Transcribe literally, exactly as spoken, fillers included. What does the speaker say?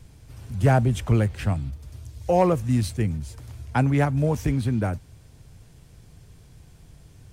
garbage collection, all of these things. And we have more things in that.